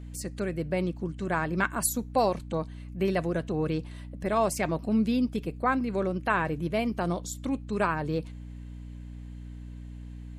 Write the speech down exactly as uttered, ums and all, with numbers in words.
settore dei beni culturali, ma a supporto dei lavoratori. Però siamo convinti che quando i volontari diventano strutturali